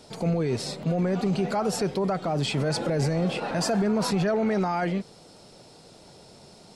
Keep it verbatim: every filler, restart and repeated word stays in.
como esse. Um momento em que cada setor da casa estivesse presente, recebendo uma singela homenagem.